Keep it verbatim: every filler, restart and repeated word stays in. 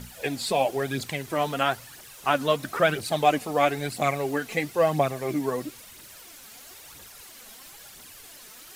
and saw where this came from, and I, I'd love to credit somebody for writing this. I don't know where it came from. I don't know who wrote it.